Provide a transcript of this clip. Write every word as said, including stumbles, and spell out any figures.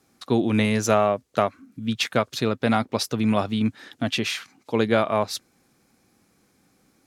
unii za ta víčka přilepená k plastovým lahvím, načež kolega a